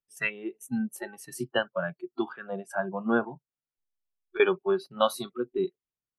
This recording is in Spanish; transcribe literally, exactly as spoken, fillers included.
se, se necesitan para que tú generes algo nuevo, pero pues no siempre te,